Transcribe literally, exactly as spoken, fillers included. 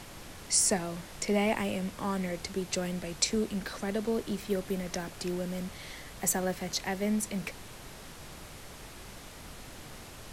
So, today I am honored to be joined by two incredible Ethiopian adoptee women, Aselefech Evans and